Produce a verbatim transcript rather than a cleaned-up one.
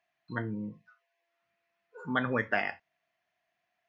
มันมันห่วยแตก